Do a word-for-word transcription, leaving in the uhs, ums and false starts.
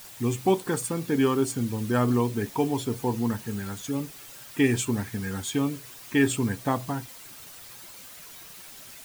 los podcasts anteriores en donde hablo de cómo se forma una generación, qué es una generación, qué es una etapa,